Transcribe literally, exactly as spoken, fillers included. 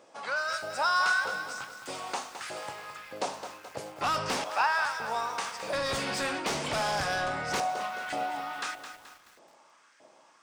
Good times, but the bad ones came to pass.